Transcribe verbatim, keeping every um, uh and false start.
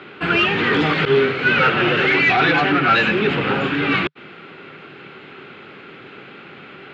ನಾಳೆ ಮಾತ್ರ ನಾಳೆ ನನಗೆ